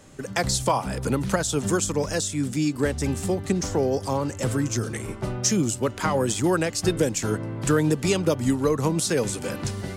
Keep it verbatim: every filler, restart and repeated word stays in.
X five, an impressive, versatile S U V granting full control on every journey. Choose what powers your next adventure during the B M W Road Home Sales Event.